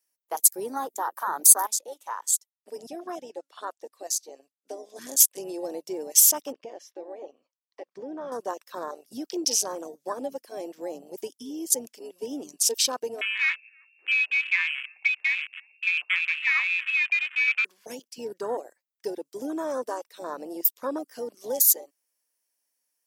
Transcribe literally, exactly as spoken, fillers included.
That's greenlight.com slash ACAST. When you're ready to pop the question, the last thing you want to do is second-guess the ring. At Blue Nile dot com, you can design a one-of-a-kind ring with the ease and convenience of shopping on right to your door. Go to Blue Nile dot com and use promo code LISTEN.